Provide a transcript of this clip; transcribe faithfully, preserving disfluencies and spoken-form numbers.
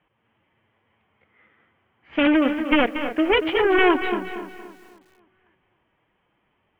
Салют, Сбер, ты очень молчишь.